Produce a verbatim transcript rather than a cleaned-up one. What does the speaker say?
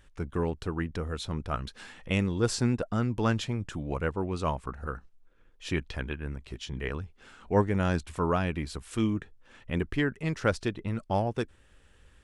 the girl to read to her sometimes, and listened unblenching to whatever was offered her. She attended in the kitchen daily, organized varieties of food, and appeared interested in all that